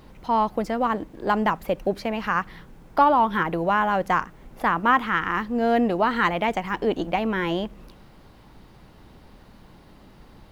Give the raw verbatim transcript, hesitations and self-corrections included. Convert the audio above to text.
พอคุณชัชวาลลำดับเสร็จปุ๊บใช่ไหมคะก็ลองหาดูว่าเราจะสามารถหาเงินหรือว่าหารายได้จากทางอื่นอีกได้ไหม